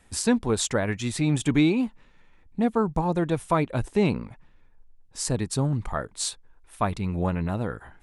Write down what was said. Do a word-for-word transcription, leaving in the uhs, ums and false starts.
The simplest strategy seems to be, never bother to fight a thing. Set its own parts, fighting one another.